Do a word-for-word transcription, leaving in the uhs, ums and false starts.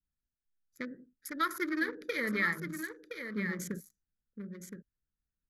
Você, você gosta de ler o quê, Você gosta de aliás? ler o quê, Pra ver se, aliás? pra ver se